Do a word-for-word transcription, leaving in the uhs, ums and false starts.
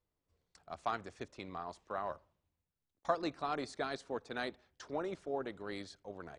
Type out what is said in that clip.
uh, five to fifteen miles per hour. Partly cloudy skies for tonight, twenty-four degrees overnight.